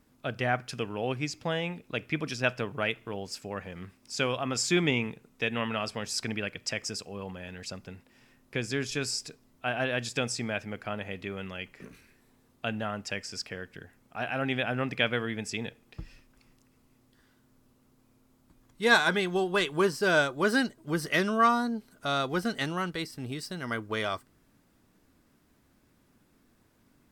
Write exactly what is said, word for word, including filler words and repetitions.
adapt to the role he's playing. Like, people just have to write roles for him. So I'm assuming that Norman Osborn is just going to be like a Texas oil man or something. Because there's just, I, I just don't see Matthew McConaughey doing like a non-Texas character. I, I don't even, I don't think I've ever even seen it. Yeah, I mean, well, wait, was uh, wasn't was Enron uh, wasn't Enron based in Houston? Or am I way off?